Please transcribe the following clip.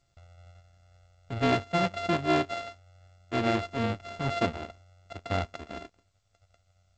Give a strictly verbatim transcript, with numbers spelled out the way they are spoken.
The effects of which it is impossible to calculate.